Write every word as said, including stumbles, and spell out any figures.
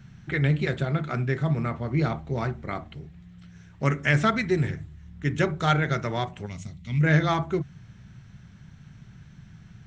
मुमकिन है कि अचानक अनदेखा मुनाफा भी आपको आज प्राप्त हो। और ऐसा भी दिन है कि जब कार्य का दबाव थोड़ा सा कम रहेगा आपके